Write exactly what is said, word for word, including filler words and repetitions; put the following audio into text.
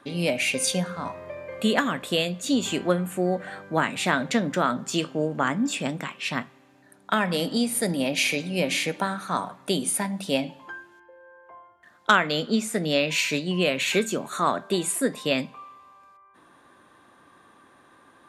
一月十七号，第二天继续温敷，晚上症状几乎完全改善。二零一四年十一月十八号，第三天。二零一四年十一月十九号，第四天。